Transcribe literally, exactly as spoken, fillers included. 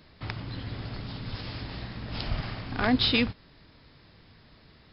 Aren't you